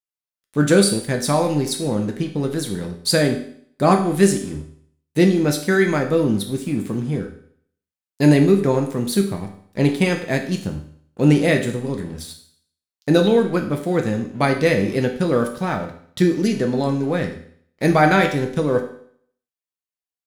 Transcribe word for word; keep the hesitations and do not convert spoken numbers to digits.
For Joseph had solemnly sworn the people of Israel, saying, God will visit you. Then you must carry my bones with you from here. And they moved on from Succoth and encamped at Etham, on the edge of the wilderness. And the Lord went before them by day in a pillar of cloud, to lead them along the way, and by night in a pillar of